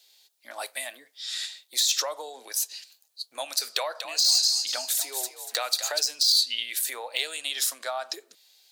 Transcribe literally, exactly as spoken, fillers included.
You're like, man, you're, you struggle with moments of darkness. You don't feel God's presence. You feel alienated from God.